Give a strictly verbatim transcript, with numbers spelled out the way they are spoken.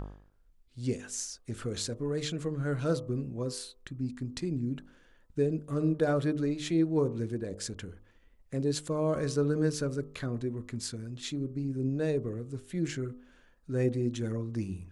Yes, if her separation from her husband was to be continued, then undoubtedly she would live at Exeter, and as far as the limits of the county were concerned, she would be the neighbour of the future Lady Geraldine.